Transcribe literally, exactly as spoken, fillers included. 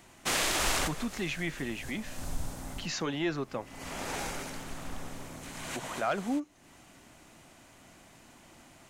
pour toutes les juifs et les juifs qui sont liés au temps. Uchlalhu,